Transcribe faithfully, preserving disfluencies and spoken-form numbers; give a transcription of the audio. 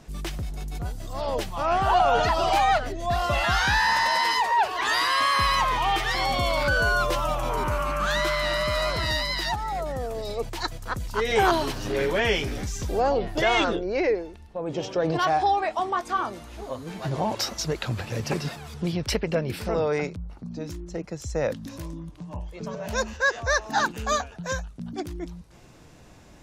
Oh my God! Oh, wow. Jeez, Louise. Well done, you. Well, we just drained it out. Can I pour it on my tongue? Sure. What? That's a bit complicated. You can tip it down your front. Chloe, just take a sip. Oh.